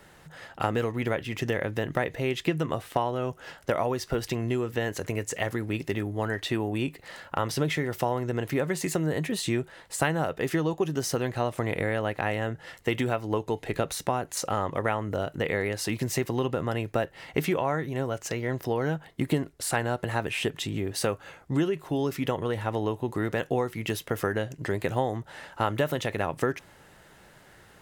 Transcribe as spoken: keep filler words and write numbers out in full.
Um, it'll redirect you to their Eventbrite page. Give them a follow. They're always posting new events. I think it's every week. They do one or two a week. Um, so make sure you're following them. And if you ever see something that interests you, sign up. If you're local to the Southern California area like I am, they do have local pickup spots um, around the, the area. So you can save a little bit of money. But if you are, you know, let's say you're in Florida, you can sign up and have it shipped to you. So really cool if you don't really have a local group, or if you just prefer to drink at home. Um, definitely check it out. Virtual